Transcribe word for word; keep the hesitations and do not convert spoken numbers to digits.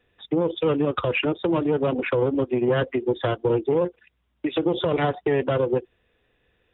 تیم استرالیا کارشناس مالی و مشاور مدیریت بیزنس ادوایزر بیست و دو سال هست که در